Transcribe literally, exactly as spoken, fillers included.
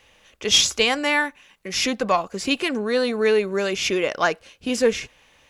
Just stand there and shoot the ball, because he can really, really, really shoot it. Like, he's a sh-